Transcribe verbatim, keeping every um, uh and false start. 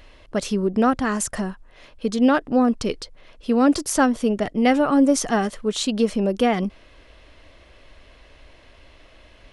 But he would not ask her. He did not want it. He wanted something that never on this earth would she give him again.